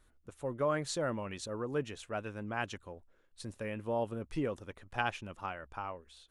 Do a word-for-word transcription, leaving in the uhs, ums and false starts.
The foregoing ceremonies are religious rather than magical, since they involve an appeal to the compassion of higher powers.